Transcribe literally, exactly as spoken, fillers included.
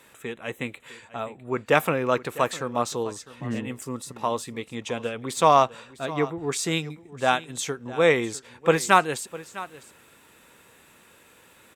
Fit, I think, uh, would definitely like to flex her muscles mm-hmm. and influence the policy-making agenda. And we saw, uh, you know, we're seeing that in certain ways, but it's not as...